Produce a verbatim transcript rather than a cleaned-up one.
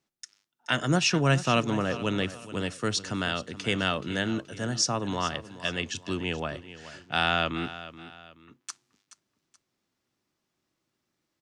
I I'm not sure what I thought of them when I when they f when they first come out it came out, and then then I saw them live, and they just blew me away. Um